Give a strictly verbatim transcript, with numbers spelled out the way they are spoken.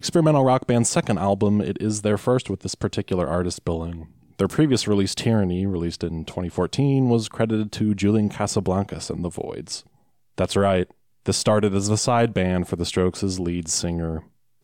experimental rock band's second album, it is their first with this particular artist billing. Their previous release, Tyranny, released in twenty fourteen, was credited to Julian Casablancas and the Voids. That's right, this started as a side band for the Strokes' lead singer.